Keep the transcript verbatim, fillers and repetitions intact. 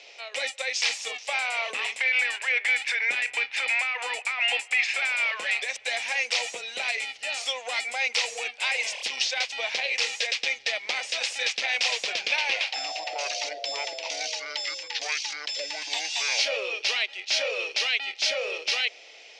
PlayStation Safari. I'm feeling real good tonight, but tomorrow I'ma be sorry. That's that hangover life. Ciroc mango with ice. Two shots for haters that think that my success came overnight. Everybody go grab a cup and get the drink and pour it up now. Chug, drink it, chug, drink it, chug, drink it.